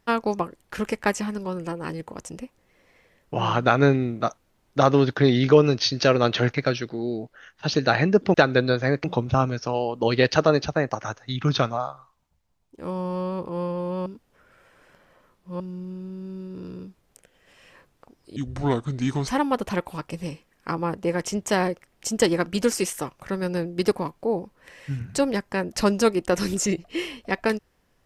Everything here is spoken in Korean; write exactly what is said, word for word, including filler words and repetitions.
하고 막 그렇게까지 하는 거는 난 아닐 것 같은데. 와, 음. 나는, 나, 나도 그냥 이거는 진짜로 난 절대가지고, 사실 나 핸드폰 안 된다는 생각 검사하면서 너 얘 차단해, 차단해, 나, 나, 나 이러잖아. 어, 어, 음, 이거 몰라. 근데 이건 사람마다 다를 것 같긴 해. 아마 내가 진짜, 진짜 얘가 믿을 수 있어. 그러면은 믿을 것 같고, 음. 좀 약간 전적이 있다든지, 약간